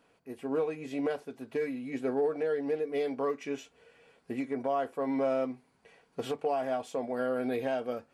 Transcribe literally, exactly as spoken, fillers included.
It's a real easy method to do. You use the ordinary Minuteman brooches that you can buy from um, the supply house somewhere, and they have a